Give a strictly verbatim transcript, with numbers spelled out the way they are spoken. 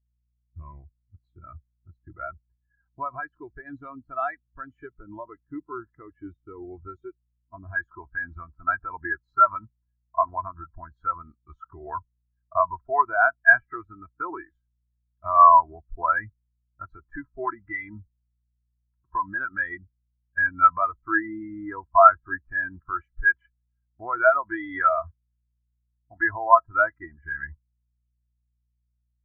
So that's uh, that's too bad. We'll have high school fan zone tonight. Friendship and Lubbock Cooper coaches uh, will visit on the high school fan zone tonight. That'll be at seven on one hundred point seven The Score. Uh, before that, Astros and the Phillies uh, will play. That's a two forty game from Minute Maid, and about a three oh five, three ten first pitch. Boy, that'll be uh, will be a whole lot to that game, Jamie.